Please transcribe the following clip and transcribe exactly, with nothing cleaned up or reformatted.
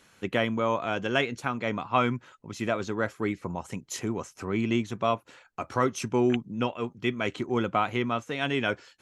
the game well. Uh, the Leighton Town game at home, obviously that was a referee from I think two or three leagues above, approachable, not didn't make it all about him. I think, and you know,